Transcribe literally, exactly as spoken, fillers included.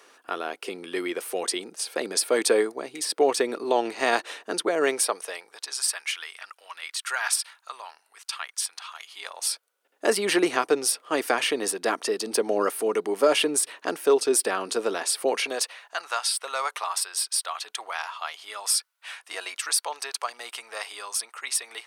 a la King Louis the fourteenth's famous photo where he's sporting long hair and wearing something that is essentially an ornate dress, along with tights and high heels. As usually happens, high fashion is adapted into more affordable versions and filters down to the less fortunate, and thus the lower classes started to wear high heels. The elite responded by making their heels increasingly